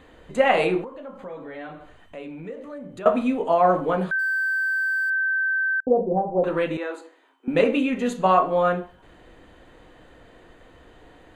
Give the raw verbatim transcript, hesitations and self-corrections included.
Today, we're going to program a Midland W R one hundred. If you have weather radios, maybe you just bought one.